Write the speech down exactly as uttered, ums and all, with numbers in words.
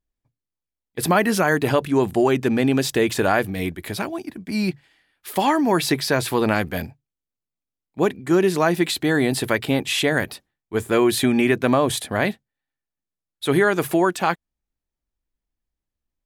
It's my desire to help you avoid the many mistakes that I've made because I want you to be far more successful than I've been. What good is life experience if I can't share it with those who need it the most, right? So here are the four toxic